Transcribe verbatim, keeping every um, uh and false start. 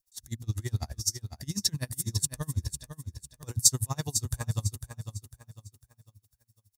people realize the internet feels permanent, but its survival depends on